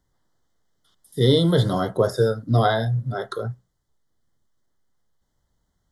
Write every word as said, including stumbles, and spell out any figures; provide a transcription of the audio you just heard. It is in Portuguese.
Sim, mas não é com essa, não é, não é com,